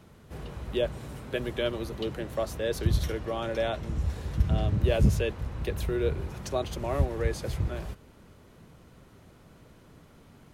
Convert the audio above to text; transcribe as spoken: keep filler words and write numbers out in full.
Yeah, Ben McDermott was the blueprint for us there, so he's just got to grind it out and, um, yeah, as I said, get through to, to lunch tomorrow and we'll reassess from there.